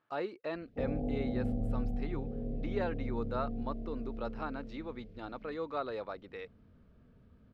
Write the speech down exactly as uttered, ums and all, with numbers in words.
I N M A S ಸಂಸ್ಥೆಯು ಡಿಆರ್ಡಿಒದ ಮತ್ತೊಂದು ಪ್ರಧಾನ ಜೀವವಿಜ್ಞಾನ ಪ್ರಯೋಗಾಲಯವಾಗಿದೆ.